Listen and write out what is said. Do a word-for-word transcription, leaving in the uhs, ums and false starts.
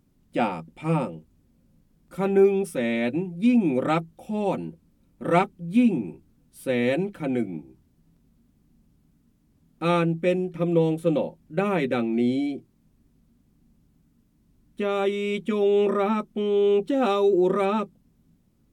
จากพางคนึงแสนยิ่งรักค้อนรักยิ่งแสนคนึงอ่านเป็นทำนองสนอได้ดังนี้ใจจงรักเจ้ารัก